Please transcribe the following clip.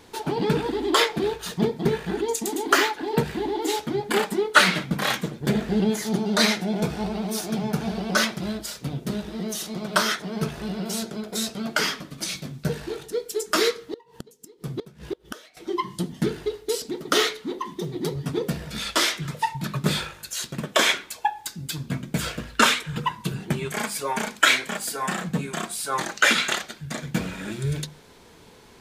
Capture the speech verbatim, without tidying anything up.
New song, new song, new song.